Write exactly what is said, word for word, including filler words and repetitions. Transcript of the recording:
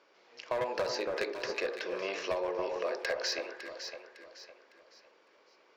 How long does it take to get to Mayflower Road by taxi?